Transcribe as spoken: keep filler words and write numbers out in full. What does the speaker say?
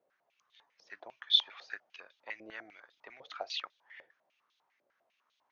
C'est donc sur cette énième démonstration